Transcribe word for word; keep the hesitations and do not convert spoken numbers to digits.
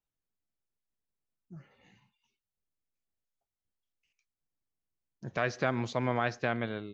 انت عايز تعمل مصمم، عايز تعمل